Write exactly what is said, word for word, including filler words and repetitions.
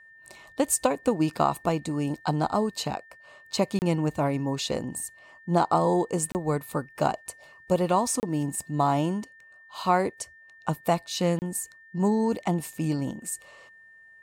Let's start the week off by doing a na'au check, checking in with our emotions. Na'au is the word for gut, but it also means mind, heart, affections, mood, and feelings.